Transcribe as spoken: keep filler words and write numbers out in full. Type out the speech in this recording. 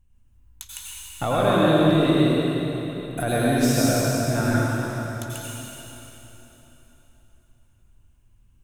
awara nande alamisa na